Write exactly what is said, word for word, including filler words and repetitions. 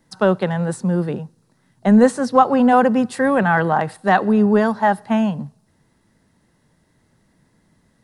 spoken in this movie. And this is what we know to be true in our life, that we will have pain.